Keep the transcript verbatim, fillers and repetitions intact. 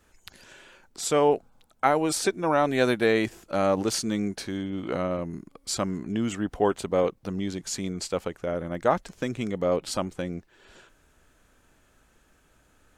So I was sitting around the other day uh, listening to um, some news reports about the music scene and stuff like that, and I got to thinking about something